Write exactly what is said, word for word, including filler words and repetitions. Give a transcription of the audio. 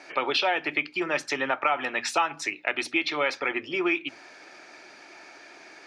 повышает эффективность целенаправленных санкций, обеспечивая справедливый и